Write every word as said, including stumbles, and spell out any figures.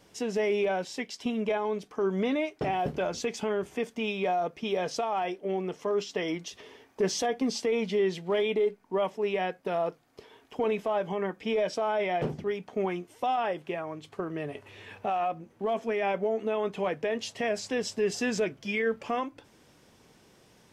This is a uh, sixteen gallons per minute at uh, six hundred fifty uh, P S I on the first stage. The second stage is rated roughly at uh, twenty-five hundred P S I at three point five gallons per minute. Um, roughly, I won't know until I bench test this. This is a gear pump.